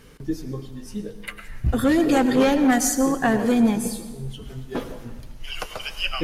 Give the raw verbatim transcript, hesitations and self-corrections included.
C'est moi qui décide. Rue Gabriel Massot à Vénesse.